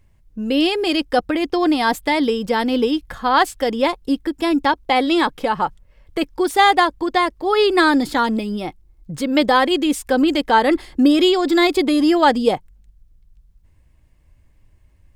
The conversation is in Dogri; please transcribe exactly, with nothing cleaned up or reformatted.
में मेरे कपड़े धोने आस्तै लेई जाने लेई खास करियै इक घैंटा पैह्लें आखेआ हा, ते कुसै दा कुतै कोई नांऽ नशान नेईं ऐ। जिम्मेदारी दी इस कमी दे कारण मेरी योजनाएं च देरी होआ दी ऐ!